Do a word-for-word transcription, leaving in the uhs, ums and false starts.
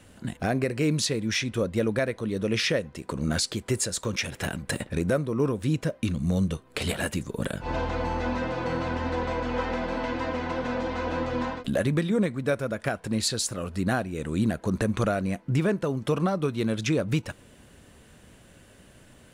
Hunger Games è riuscito a dialogare con gli adolescenti con una schiettezza sconcertante, ridando loro vita in un mondo che gliela divora. La ribellione guidata da Katniss, straordinaria eroina contemporanea, diventa un tornado di energia vitale.